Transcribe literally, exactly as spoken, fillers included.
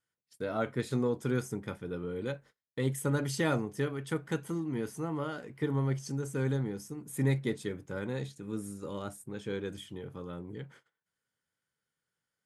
İşte arkadaşınla oturuyorsun kafede böyle. Belki sana bir şey anlatıyor. Böyle çok katılmıyorsun ama kırmamak için de söylemiyorsun. Sinek geçiyor bir tane. İşte vız o aslında şöyle düşünüyor falan diyor.